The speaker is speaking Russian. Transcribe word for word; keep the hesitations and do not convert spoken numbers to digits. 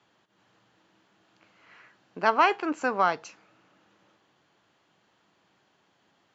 давай танцевать